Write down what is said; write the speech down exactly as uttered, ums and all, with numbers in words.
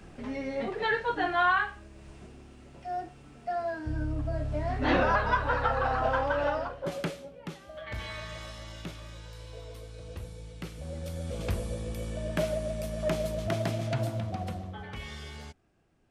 Hvor har du fått den da?